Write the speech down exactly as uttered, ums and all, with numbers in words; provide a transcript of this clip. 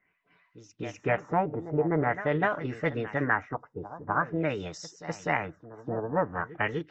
Yezger Saɛid U Sliman ar tala, yufa din tameɛcuqt-is, dɣa tenna-as: A Saɛid, tessneḍ baba, err-ik